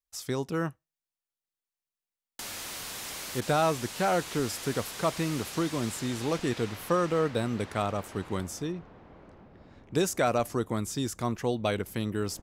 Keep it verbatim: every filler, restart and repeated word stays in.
filter. It has the characteristic of cutting the frequencies located further than the cutoff frequency. This cutoff frequency is controlled by the fingers